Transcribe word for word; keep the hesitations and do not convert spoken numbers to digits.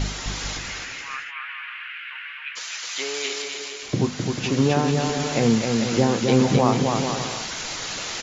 Punya and yang Eng Hua